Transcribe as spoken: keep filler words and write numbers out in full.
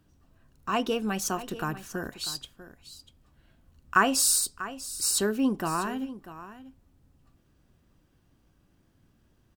I gave myself I to gave God myself first. To God first. I, I serving God, serving God